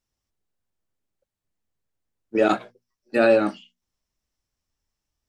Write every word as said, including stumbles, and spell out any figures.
Ja, ja, ja.